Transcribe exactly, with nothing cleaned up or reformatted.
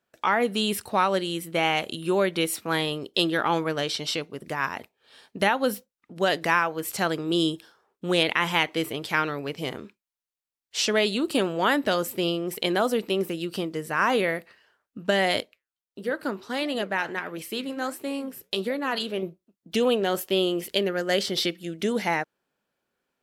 Are these qualities that you're displaying in your own relationship with God? That was what God was telling me when I had this encounter with him. Sheree, you can want those things, and those are things that you can desire, but you're complaining about not receiving those things, and you're not even doing those things in the relationship you do have.